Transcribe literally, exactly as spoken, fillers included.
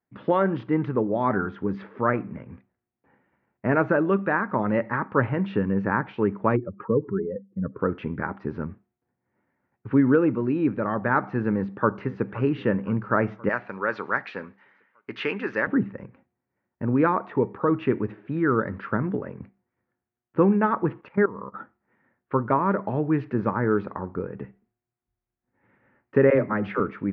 plunged into the waters was frightening. And as I look back on it, apprehension is actually quite appropriate in approaching baptism. If we really believe that our baptism is participation in Christ's death and resurrection, it changes everything. And we ought to approach it with fear and trembling, though not with terror, for God always desires our good. Today at my church, we